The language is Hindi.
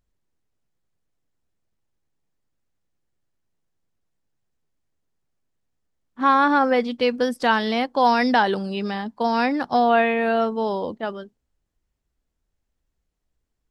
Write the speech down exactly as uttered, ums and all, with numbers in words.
हाँ हाँ, वेजिटेबल्स डालने हैं, कॉर्न डालूंगी मैं, कॉर्न और वो क्या बोल।